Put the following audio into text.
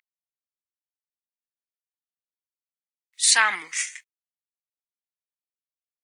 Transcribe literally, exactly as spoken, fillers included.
Samúð.